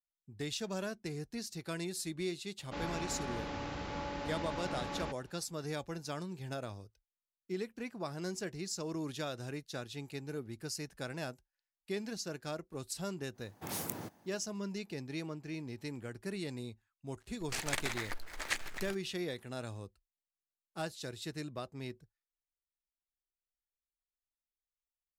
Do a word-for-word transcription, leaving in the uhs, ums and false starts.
देशभरात तेहतीस ठिकाणी सीबीआयची छापेमारी सुरू आहे. याबाबत आजच्या पॉडकास्टमध्ये आपण जाणून घेणार आहोत. इलेक्ट्रिक वाहनांसाठी सौर ऊर्जा आधारित चार्जिंग केंद्र विकसित करण्यात केंद्र सरकार प्रोत्साहन देत आहे. यासंबंधी केंद्रीय मंत्री नितीन गडकरी यांनी मोठी घोषणा केली आहे. त्याविषयी ऐकणार आहोत. आज चर्चेतील बातमीत